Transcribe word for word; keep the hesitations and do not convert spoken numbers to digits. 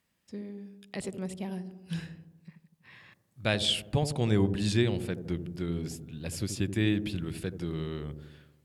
de- à cette mascarade. Bah, je pense qu'on est obligé en fait de, de la société et puis le fait de